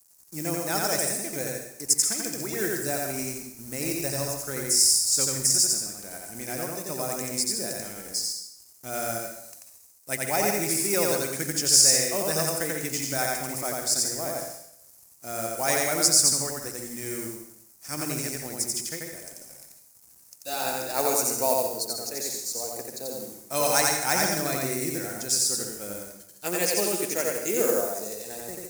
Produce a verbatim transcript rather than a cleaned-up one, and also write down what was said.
You know, now that I think of it, it's kind of weird that we made the health crates so consistent like that. I mean, I don't think a lot of games do that nowadays. Uh, like, why did we feel that we couldn't just say, oh, the health crate gives you back twenty-five percent of your life? Uh, why, why was it so important that you knew how many hit points each crate had? Uh, I wasn't involved in those conversations, so I couldn't tell you. Oh, I, I have no idea either. I'm just sort of... Uh, I mean, I suppose we could try to theorize it, and I think